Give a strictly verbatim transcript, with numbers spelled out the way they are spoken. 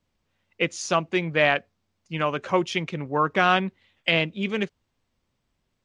it's something that, you know, the coaching can work on. And even if